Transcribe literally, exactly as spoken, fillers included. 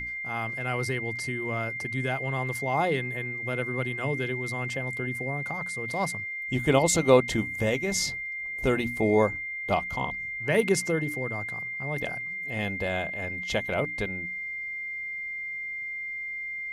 Um, and I was able to uh, to do that one on the fly and, and let everybody know that it was on Channel thirty-four on Cox. So it's awesome. You can also go to Vegas thirty-four dot com. Vegas thirty-four dot com. I like yeah. that. And uh, and check it out and